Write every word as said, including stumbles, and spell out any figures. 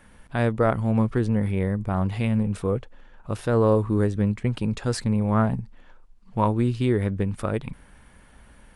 I have brought home a prisoner here, bound hand and foot, a fellow who has been drinking Tuscany wine, while we here have been fighting."